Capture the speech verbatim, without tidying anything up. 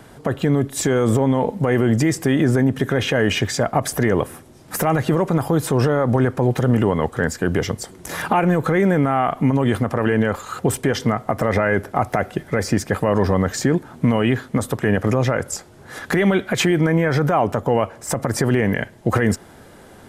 покинуть зону боевых действий из-за непрекращающихся обстрелов. В странах Европы находится уже более полутора миллиона украинских беженцев. Армия Украины на многих направлениях успешно отражает атаки российских вооруженных сил, но их наступление продолжается. Кремль, очевидно, не ожидал такого сопротивления украинцев.